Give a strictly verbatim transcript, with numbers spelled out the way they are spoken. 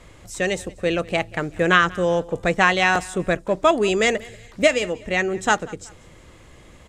Su quello che è campionato Coppa Italia, Supercoppa Women, vi avevo preannunciato che